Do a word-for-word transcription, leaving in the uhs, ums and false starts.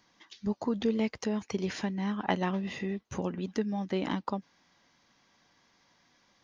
Beaucoup de lecteurs téléphonèrent à la revue pour lui demander un commentaire.